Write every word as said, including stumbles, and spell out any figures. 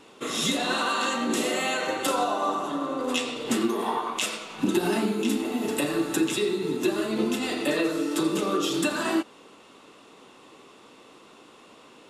Я не то, но дай мне этот день, дай мне эту ночь, дай.